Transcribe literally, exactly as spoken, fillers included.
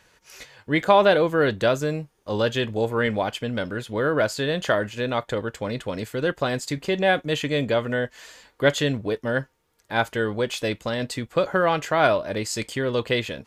Recall that over a dozen alleged Wolverine Watchmen members were arrested and charged in October twenty twenty for their plans to kidnap Michigan Governor Gretchen Whitmer, after which they planned to put her on trial at a secure location.